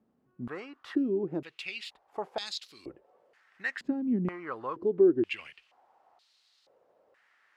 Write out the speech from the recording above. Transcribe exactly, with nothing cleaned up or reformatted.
They, too, have a taste for fast food. Next time you're near your local burger joint,